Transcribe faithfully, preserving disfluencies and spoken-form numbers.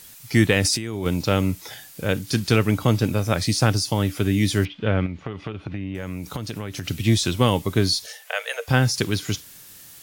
good S E O and um, uh, d- delivering content that's actually satisfied for the user, um, for, for, for the um, content writer to produce as well. Because um, in the past, it was for